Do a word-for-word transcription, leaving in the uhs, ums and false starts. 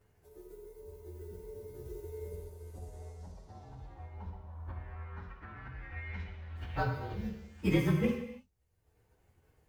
It is a bit